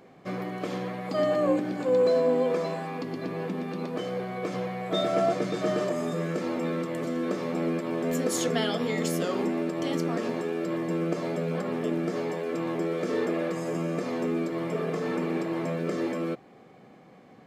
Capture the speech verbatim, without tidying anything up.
It's instrumental here, so dance party.